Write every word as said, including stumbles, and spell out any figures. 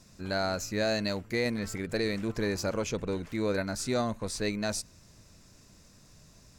la ciudad de Neuquén, el secretario de Industria y Desarrollo Productivo de la Nación, José Ignacio